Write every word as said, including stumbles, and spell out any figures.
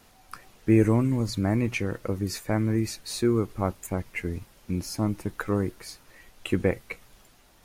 Biron was manager of his family's sewer pipe factory in Sainte-Croix, Quebec.